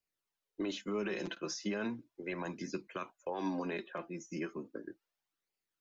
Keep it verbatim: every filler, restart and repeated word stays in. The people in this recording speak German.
Mich würde interessieren, wie man diese Plattformen monetarisieren will.